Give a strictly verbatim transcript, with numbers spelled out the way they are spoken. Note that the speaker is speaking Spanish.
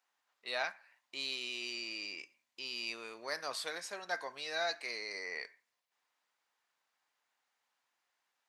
¿ya? Y, y bueno, suele ser una comida que